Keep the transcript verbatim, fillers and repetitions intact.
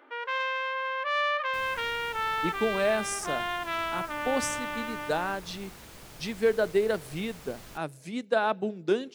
E com essa, a possibilidade de verdadeira vida, a vida abundante